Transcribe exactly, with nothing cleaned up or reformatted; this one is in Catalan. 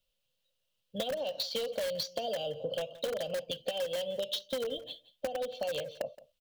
Nova acció que instal·la el corrector gramatical Language Tool per al Firefox.